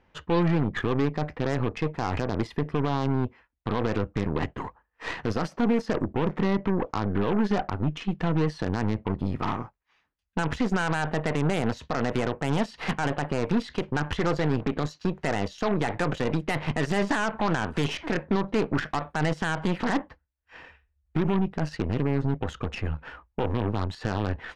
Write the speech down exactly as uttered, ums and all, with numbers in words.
Rozpoložení člověka, kterého čeká řada vysvětlování, provedl piruetu. Zastavil se u portrétů a dlouze a vyčítavě se na ně podíval. A přiznáváte tedy nejen zpronevěru peněz, ale také výskyt nadpřirozených bytostí, které jsou, jak dobře víte, ze zákona vyškrtnuty už od padesátých let? Pivonika si nervózně poskočil. Omlouvám se, ale